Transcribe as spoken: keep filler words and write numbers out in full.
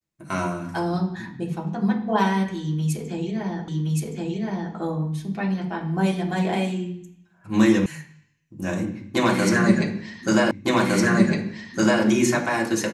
À, Ờ, mình phóng tầm mắt qua thì mình sẽ thấy là thì mình sẽ thấy là ở xung quanh là toàn mây là mây ấy. mây là đấy. Nhưng mà thật ra là thật ra nhưng mà thật ra là thật ra là đi Sapa tôi sẽ